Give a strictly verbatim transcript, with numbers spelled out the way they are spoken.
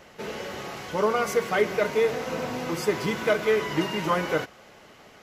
corona से fight करके, उससे जीत करके ड्यूटी ज्वाइन कर